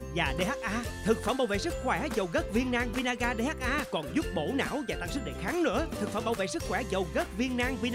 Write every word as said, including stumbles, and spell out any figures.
và đê hát a. Thực phẩm bảo vệ sức khỏe dầu gất viên nang Vinaga đê hát a còn giúp bổ não và tăng sức đề kháng nữa. Thực phẩm bảo vệ sức khỏe dầu gất viên nang Vinaga